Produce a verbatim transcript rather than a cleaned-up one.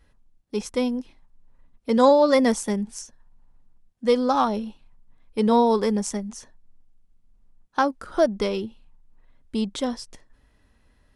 They sting in all innocence. They lie in all innocence. How could they be just?